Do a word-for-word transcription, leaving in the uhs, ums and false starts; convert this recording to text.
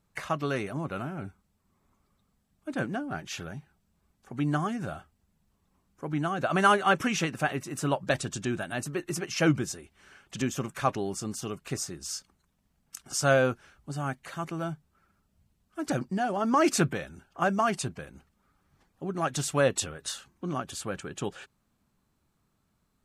Cuddly? Oh, I don't know. I don't know, actually. Probably neither. Probably neither. I mean, I, I appreciate the fact it's, it's a lot better to do that now. It's a bit, it's a bit show busy to do sort of cuddles and sort of kisses. So, was I a cuddler? I don't know. I might have been. I might have been. I wouldn't like to swear to it. Wouldn't like to swear to it at all.